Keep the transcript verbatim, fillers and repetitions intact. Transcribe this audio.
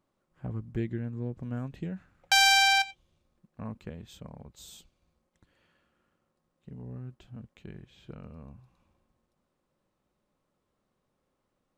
have a bigger envelope amount here. Okay, so let's keyboard. Okay, so